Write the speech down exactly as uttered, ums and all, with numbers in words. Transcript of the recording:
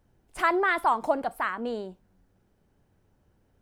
ฉันมาสองคนกับสามี